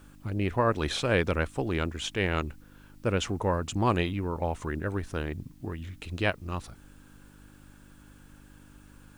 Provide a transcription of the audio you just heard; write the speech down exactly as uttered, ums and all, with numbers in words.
I need hardly say that I fully understand that as regards money, you are offering everything where you can get nothing.